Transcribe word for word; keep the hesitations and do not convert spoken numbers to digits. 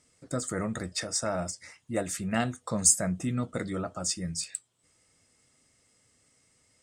Sus ofertas fueron rechazadas y al final Constantino perdió la paciencia.